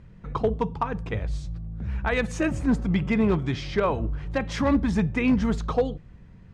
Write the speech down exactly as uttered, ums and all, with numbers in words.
Culpa Podcast. I have said since the beginning of this show that Trump is a dangerous cult